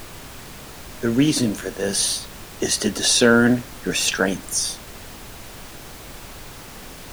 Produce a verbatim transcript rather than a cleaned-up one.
The reason for this is to discern your strengths.